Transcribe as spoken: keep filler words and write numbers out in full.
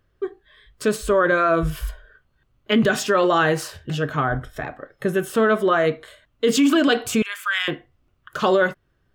to sort of industrialize jacquard fabric. Because it's sort of like, it's usually like two different color